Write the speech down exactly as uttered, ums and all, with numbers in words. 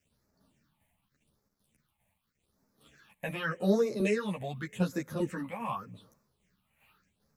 And they are only inalienable because they come from God.